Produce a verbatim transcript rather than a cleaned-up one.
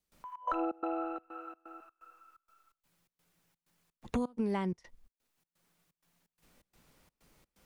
Burgenland.